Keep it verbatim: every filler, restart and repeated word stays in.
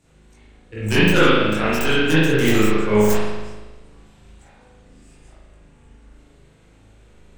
Im Winter wird an Tannstedt Winterdiesel verkauft.